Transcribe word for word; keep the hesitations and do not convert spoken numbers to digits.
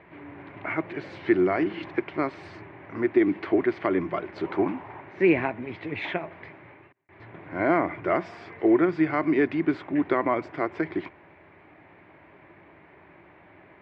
Hat es vielleicht etwas mit dem Todesfall im Wald zu tun? Sie haben mich durchschaut. Ja, das. Oder Sie haben Ihr Diebesgut damals tatsächlich